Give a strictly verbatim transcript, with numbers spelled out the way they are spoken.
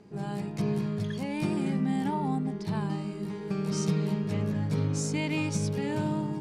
Like pavement on the tires in the city spill.